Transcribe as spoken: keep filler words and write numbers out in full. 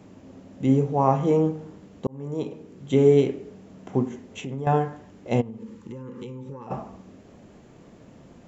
Bey Hua Heng Dominic J Puthucheary and Liang Eng Hwa